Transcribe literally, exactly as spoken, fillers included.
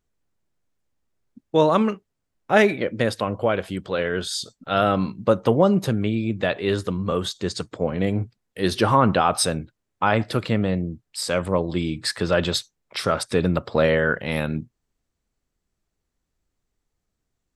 Well, I'm I get missed on quite a few players, um, but the one to me that is the most disappointing is Jahan Dotson. I took him in several leagues because I just trusted in the player, and